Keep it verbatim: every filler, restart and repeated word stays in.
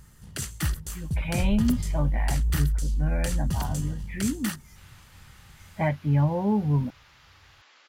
You came so that you could learn about your dreams, said the old woman.